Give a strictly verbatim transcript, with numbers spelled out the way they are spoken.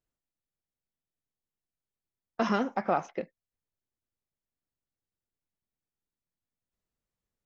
Aham, a clássica.